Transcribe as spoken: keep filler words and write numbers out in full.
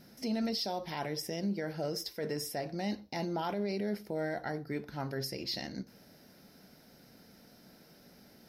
Stina Michelle Patterson, your host for this segment and moderator for our group conversation.